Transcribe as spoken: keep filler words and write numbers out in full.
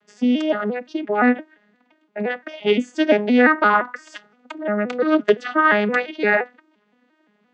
C on your keyboard. You're going to paste it into your box. I'm going to remove the time right here.